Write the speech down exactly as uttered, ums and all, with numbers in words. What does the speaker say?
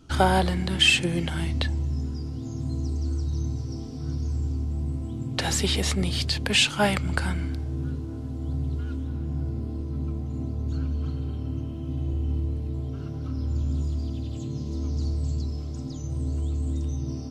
strahlende Schönheit, dass ich es nicht beschreiben kann.